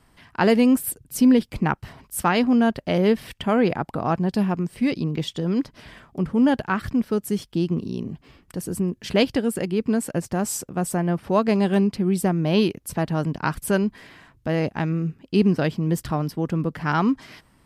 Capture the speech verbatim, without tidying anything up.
Allerdings ziemlich knapp. zweihundertelf Tory-Abgeordnete haben für ihn gestimmt und hundertachtundvierzig gegen ihn. Das ist ein schlechteres Ergebnis als das, was seine Vorgängerin Theresa May zweitausendachtzehn bei einem ebensolchen Misstrauensvotum bekam.